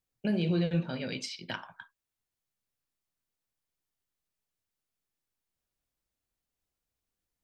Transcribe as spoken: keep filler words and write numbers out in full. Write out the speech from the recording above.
那你会跟朋友一起打吗？